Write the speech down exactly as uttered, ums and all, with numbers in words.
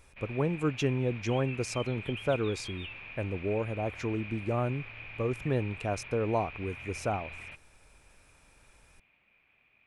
But when Virginia joined the Southern Confederacy and the war had actually begun, both men cast their lot with the South.